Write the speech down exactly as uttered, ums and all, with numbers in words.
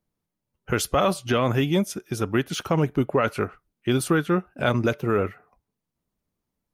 Her spouse, John Higgins, is a British comic book writer, illustrator, and letterer.